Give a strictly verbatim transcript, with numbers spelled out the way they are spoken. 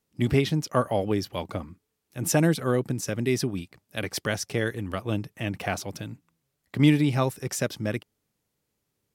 New patients are always welcome, and centers are open seven days a week at Express Care in Rutland and Castleton. Community Health accepts Medicaid.